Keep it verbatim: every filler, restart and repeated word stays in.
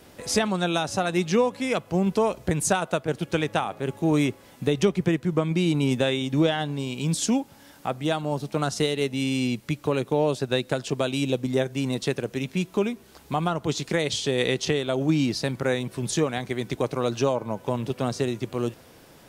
Siamo nella sala dei giochi, appunto, pensata per tutte le età, per cui dai giochi per i più bambini, dai due anni in su, abbiamo tutta una serie di piccole cose, dai calciobalilla, biliardini, eccetera, per i piccoli. Man mano poi si cresce e c'è la Wii sempre in funzione, anche ventiquattro ore al giorno, con tutta una serie di tipologie.